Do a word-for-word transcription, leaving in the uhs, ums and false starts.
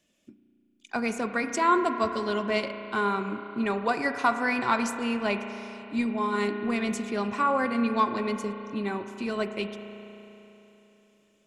Okay, so break down the book a little bit, um, you know, what you're covering. Obviously, like, you want women to feel empowered and you want women to, you know, feel like they